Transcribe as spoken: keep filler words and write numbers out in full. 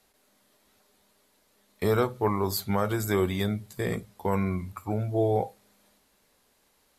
era por los mares de Oriente con rumbo